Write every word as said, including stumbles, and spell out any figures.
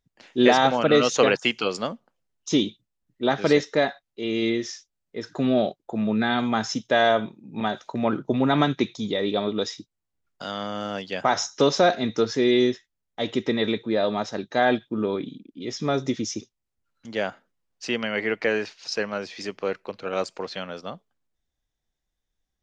La es como fresca, en unos sobrecitos, ¿no? Sí, la Sí, sí. fresca es, es como, como una masita, ma- como, como una mantequilla, digámoslo así. Ah, ya. Pastosa, entonces hay que tenerle cuidado más al cálculo y, y es más difícil. Ya. Sí, me imagino que debe ser más difícil poder controlar las porciones, ¿no?